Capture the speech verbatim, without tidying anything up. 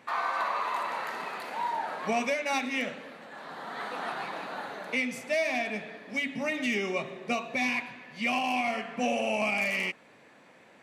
Well, they're not here. Instead, we bring you the Backyard Boy.